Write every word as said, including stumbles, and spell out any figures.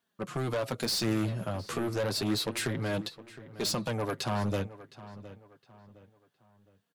prove efficacy, uh, prove that it's a useful treatment, is something over time that